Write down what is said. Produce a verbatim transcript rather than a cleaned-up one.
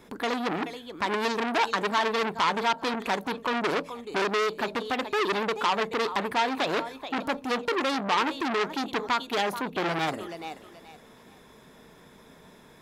பணியில் இருந்த அதிகாரிகளின் பாதுகாப்பையும் கருத்தில் கொண்டு நிலைமையை கட்டுப்படுத்த இரண்டு காவல்துறை அதிகாரிகள் முப்பத்தி எட்டு முறை வானத்தை நோக்கி துப்பாக்கியால் சுட்டுள்ளனர்.